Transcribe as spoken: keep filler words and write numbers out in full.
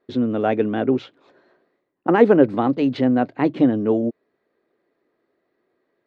in the Lagan Meadows. And I've an advantage in that I kind of know